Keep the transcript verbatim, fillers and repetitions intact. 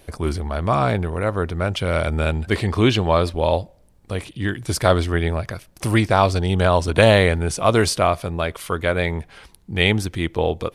like losing my mind or whatever, dementia. And then the conclusion was, well, like you're, this guy was reading like a three thousand emails a day and this other stuff and like forgetting names of people. But